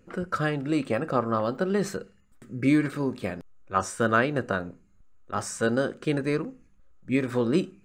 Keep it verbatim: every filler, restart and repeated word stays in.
kindly කියන කරුණාවන්ත ලෙස. beautiful කියන්නේ ලස්සනයි නැතනම් ලස්සන කියන තේරුම. beautifully